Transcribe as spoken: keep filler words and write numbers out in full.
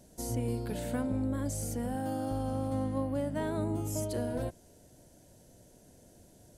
Secret from myself without stir.